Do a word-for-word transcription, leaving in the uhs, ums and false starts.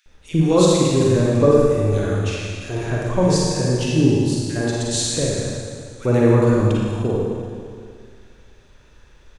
He was to give them both in marriage, and had promised them jewels and to spare when they were come to court.